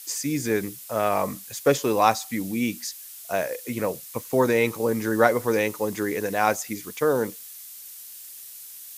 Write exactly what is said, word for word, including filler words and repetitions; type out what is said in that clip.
season, um, especially the last few weeks, uh, you know, before the ankle injury, right before the ankle injury, and then as he's returned,